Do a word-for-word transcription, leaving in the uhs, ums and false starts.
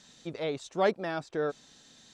A Strike Master